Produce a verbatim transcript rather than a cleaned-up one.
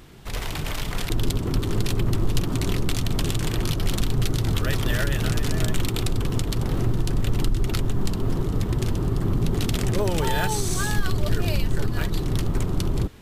Right in the area now, anyway. Oh, yes. Oh, wow. Okay, so